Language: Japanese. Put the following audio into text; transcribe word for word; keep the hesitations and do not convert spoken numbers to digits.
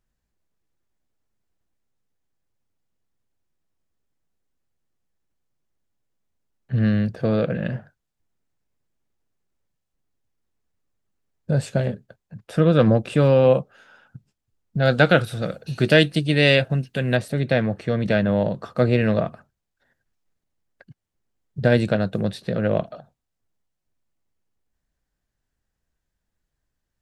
うん、そうだね。確かに。それこそ目標、だからだからこそさ、具体的で本当に成し遂げたい目標みたいのを掲げるのが大事かなと思ってて、俺は。